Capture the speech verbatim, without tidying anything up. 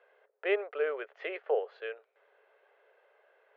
Bin blue with T four soon.